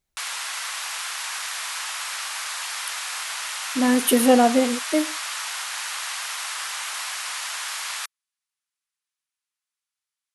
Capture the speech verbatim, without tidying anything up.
Bah, tu veux la vérité?